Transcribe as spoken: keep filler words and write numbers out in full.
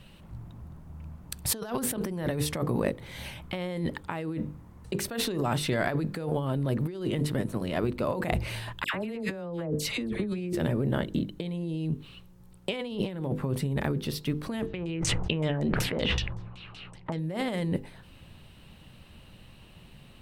So that was something that I would struggle with. And I would, especially last year, I would go on like really intermittently. I would go, okay, I'm going to go like two, three weeks and I would not eat any, any animal protein. I would just do plant-based and fish. And then